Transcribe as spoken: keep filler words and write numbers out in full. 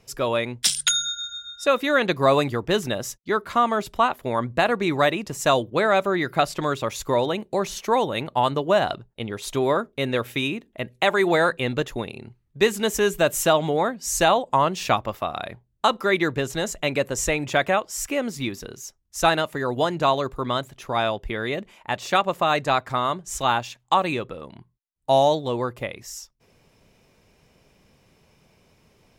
going. So if you're into growing your business, your commerce platform better be ready to sell wherever your customers are scrolling or strolling on the web, in your store, in their feed, and everywhere in between. Businesses that sell more sell on Shopify. Upgrade your business and get the same checkout Skims uses. Sign up for your one dollar per month trial period at shopify.com slash audioboom. All lowercase.